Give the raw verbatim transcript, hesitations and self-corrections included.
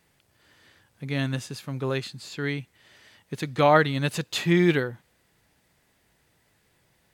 Again, this is from Galatians three. It's a guardian. It's a tutor.